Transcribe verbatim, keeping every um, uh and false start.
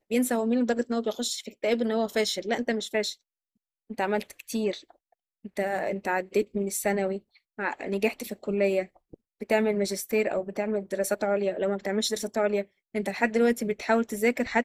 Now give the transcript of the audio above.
بينسى هو مين لدرجة ان هو بيخش في اكتئاب ان هو فاشل. لا، انت مش فاشل، انت عملت كتير. انت انت عديت من الثانوي، ع- نجحت في الكلية، بتعمل ماجستير او بتعمل دراسات عليا. لو ما بتعملش دراسات عليا، انت لحد دلوقتي بتحاول تذاكر